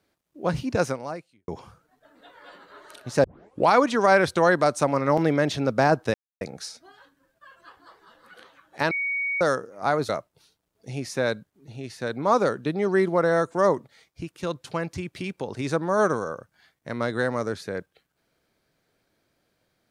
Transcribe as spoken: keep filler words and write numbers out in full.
Well, he doesn't like you. He said, why would you write a story about someone and only mention the bad things? And I was up. He said, he said, Mother, didn't you read what Eric wrote? He killed twenty people. He's a murderer. And my grandmother said,